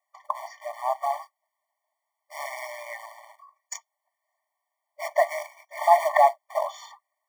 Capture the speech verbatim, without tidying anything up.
como se llamaba, eh, esta, eh, Mario Kart dos.